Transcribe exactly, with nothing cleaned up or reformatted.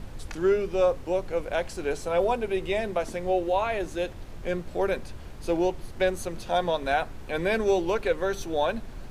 through the book of Exodus. And I wanted to begin by saying, well, why is it important? So we'll spend some time on that. And then we'll look at verse one.